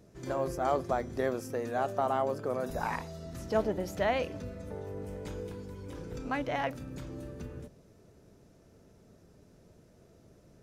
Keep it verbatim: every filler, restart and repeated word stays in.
No, so I was like devastated. I thought I was gonna die. Still to this day, my dad